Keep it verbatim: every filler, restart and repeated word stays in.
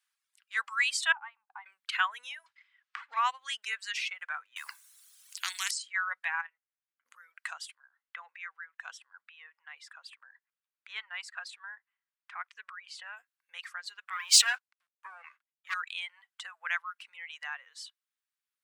Your barista, I'm, I'm telling you, probably gives a shit about you. Unless you're a bad, rude customer. Don't be a rude customer. Be a nice customer. Be a nice customer. Talk to the barista. Make friends with the barista. Boom. You're in to whatever community that is.